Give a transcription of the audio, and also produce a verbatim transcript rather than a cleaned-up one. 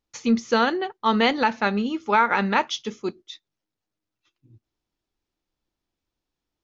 Simpson emmène la famille voir un match de foot.